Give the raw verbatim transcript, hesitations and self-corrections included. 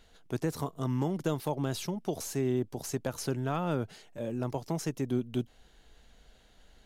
peut-être un, un manque d'information pour ces, pour ces personnes-là. Euh, l'important, c'était de... de